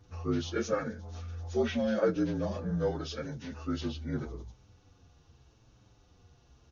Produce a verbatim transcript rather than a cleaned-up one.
decrease, if any. Fortunately, I did not notice any decreases either.